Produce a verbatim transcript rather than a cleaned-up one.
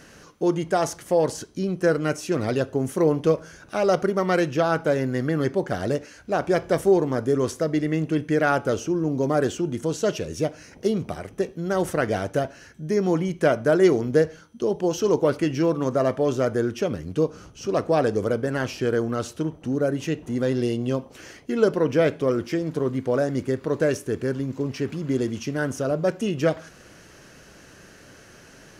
o di task force internazionali a confronto. Alla prima mareggiata e nemmeno epocale, la piattaforma dello stabilimento Il Pirata sul lungomare sud di Fossa Cesia è in parte naufragata, demolita dalle onde dopo solo qualche giorno dalla posa del cemento, sulla quale dovrebbe nascere una struttura ricettiva in legno. Il progetto, al centro di polemiche e proteste per l'inconcepibile vicinanza alla battigia,